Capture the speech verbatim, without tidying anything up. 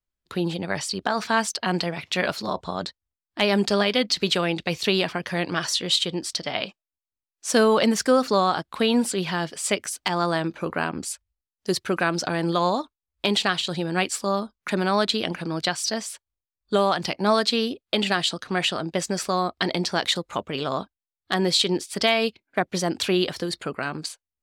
Queen's University Belfast and Director of LawPod. I am delighted to be joined by three of our current Master's students today. So in the School of Law at Queen's, we have six L L M programmes. Those programmes are in law, international human rights law, criminology and criminal justice, law and technology, international commercial and business law, and intellectual property law. And the students today represent three of those programmes.